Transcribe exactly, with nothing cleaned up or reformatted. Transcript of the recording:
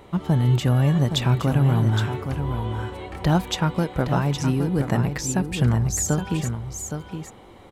Often enjoy the chocolate aroma. Dove chocolate provides you with an exceptional silky